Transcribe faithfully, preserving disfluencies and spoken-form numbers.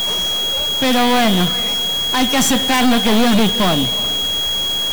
Pero bueno, hay que aceptar lo que Dios dispone.